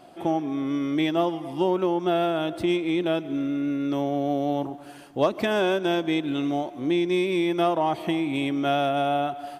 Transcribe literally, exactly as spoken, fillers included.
من الظلمات إلى النور وكان بالمؤمنين رحيما